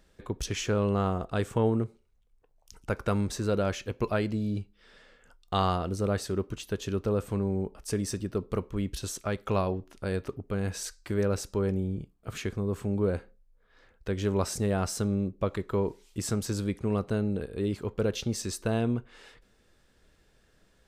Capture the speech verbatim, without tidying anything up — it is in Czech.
jako přešel na iPhone, tak tam si zadáš Apple I D a zadáš si ho do počítače, do telefonu a celý se ti to propojí přes iCloud a je to úplně skvěle spojený a všechno to funguje. Takže vlastně já jsem pak jako, i jsem si zvyknul na ten jejich operační systém.